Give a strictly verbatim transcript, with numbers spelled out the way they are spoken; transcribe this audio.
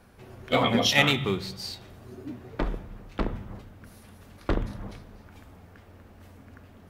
Don't have any boosts.